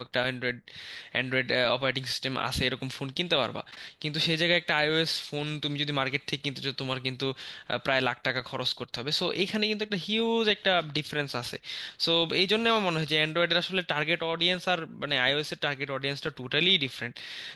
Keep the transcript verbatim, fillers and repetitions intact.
একটা Android Android operating system আছে এরকম ফোন কিনতে পারবা। কিন্তু সেই জায়গায় একটা আইওএস ফোন তুমি যদি মার্কেট থেকে কিনতে চাও তোমার কিন্তু আহ, প্রায় লাখ টাকা খরচ করতে হবে। সো এখানে কিন্তু একটা হিউজ একটা ডিফারেন্স আছে। সো এই জন্য আমার মনে হয় যে অ্যান্ড্রয়েডের আসলে টার্গেট অডিয়েন্স আর মানে আইওএস এর টার্গেট অডিয়েন্সটা টোটালি ডিফারেন্ট।